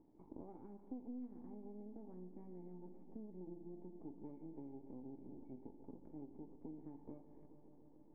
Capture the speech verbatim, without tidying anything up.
Well, I think, yeah, I remember one time when I was too lazy to cook, wasn't very, very lazy to cook. I just didn't have the